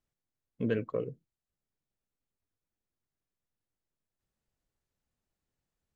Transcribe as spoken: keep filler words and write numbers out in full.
बिल्कुल।